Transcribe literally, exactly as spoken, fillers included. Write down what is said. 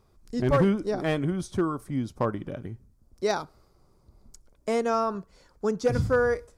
He's and, part, who, yeah. and who's to refuse Party Daddy? Yeah. And um, when Jennifer